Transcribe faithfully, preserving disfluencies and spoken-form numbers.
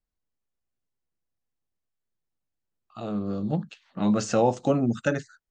آه، ممكن. آه، بس هو في كون مختلف.